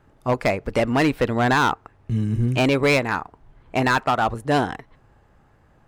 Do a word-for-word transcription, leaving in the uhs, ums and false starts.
Okay, but that money finna run out. Mm-hmm. And it ran out. And I thought I was done.